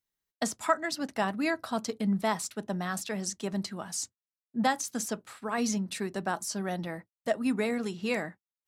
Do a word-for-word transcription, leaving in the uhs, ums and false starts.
As partners with God, we are called to invest what the Master has given to us. That's the surprising truth about surrender that we rarely hear.